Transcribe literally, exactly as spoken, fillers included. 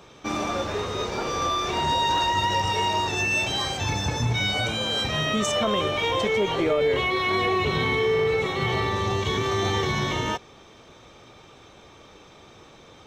He's coming to take the order.